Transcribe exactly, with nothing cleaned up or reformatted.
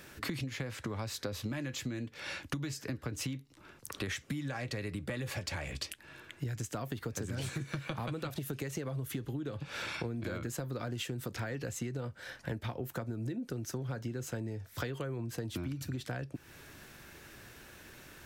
Küchenchef, du hast das Management. Du bist im Prinzip der Spielleiter, der die Bälle verteilt. Ja, das darf ich, Gott sei Dank. Aber man darf nicht vergessen, ich habe auch noch vier Brüder. Und ja. äh, deshalb wird alles schön verteilt, dass jeder ein paar Aufgaben nimmt. Und so hat jeder seine Freiräume, um sein Spiel ja. zu gestalten.